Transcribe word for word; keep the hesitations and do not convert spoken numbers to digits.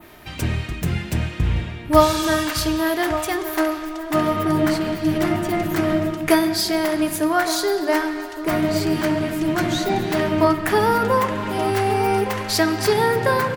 我们亲爱的天父，我们亲爱的天父，感谢你赐我食粮，感谢你赐我食粮，我渴慕你，想见到